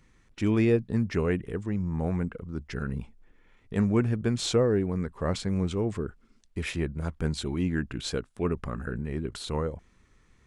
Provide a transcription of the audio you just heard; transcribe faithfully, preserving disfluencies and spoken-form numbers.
Juliet enjoyed every moment of the journey, and would have been sorry when the crossing was over if she had not been so eager to set foot upon her native soil.